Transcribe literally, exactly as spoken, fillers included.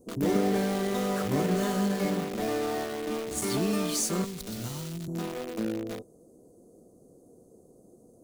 Chmurné zdí jsou